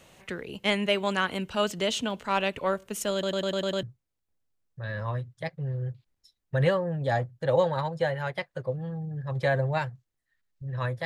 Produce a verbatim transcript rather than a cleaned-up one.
and they will not impose additional product or facility. Mà thôi chắc mà nếu giờ tôi đủ không mà không chơi thôi chắc tôi cũng không chơi luôn quá. Thôi chắc